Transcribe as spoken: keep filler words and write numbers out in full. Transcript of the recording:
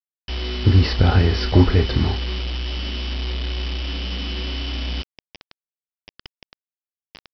disparaissent complètement.